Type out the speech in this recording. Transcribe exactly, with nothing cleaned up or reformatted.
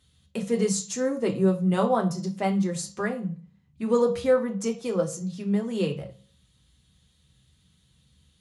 If it is true that you have no one to defend your spring, you will appear ridiculous and humiliated.